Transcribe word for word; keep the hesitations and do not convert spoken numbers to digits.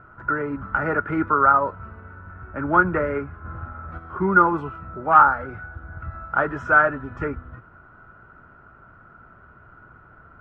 grade, I had a paper route, and one day, who knows why, I decided to take